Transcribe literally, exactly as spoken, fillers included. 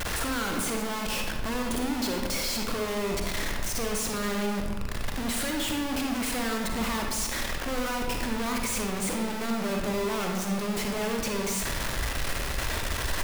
France, Iraq, and Egypt, she called, still smiling. And Frenchmen can be found, perhaps, who are like galaxies in the number of their loves and infidelities.